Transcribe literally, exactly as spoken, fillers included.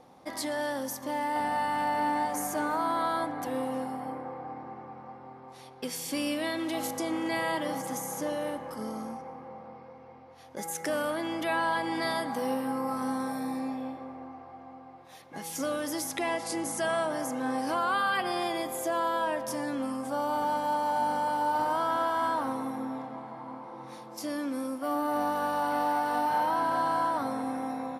Just pass on through your fear. I'm drifting out of the circle. Let's go and draw another one. My floors are scratching, so is my heart, and it's hard to move on, to move on.